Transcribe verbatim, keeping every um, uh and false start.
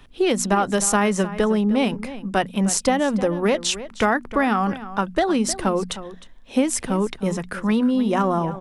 He is about the size of Billy Mink, but instead of the rich, dark brown of Billy's coat, his coat is a creamy yellow.